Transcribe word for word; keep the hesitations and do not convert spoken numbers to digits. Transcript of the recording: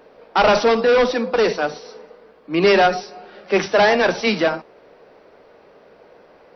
a razón de dos empresas mineras que extraen arcilla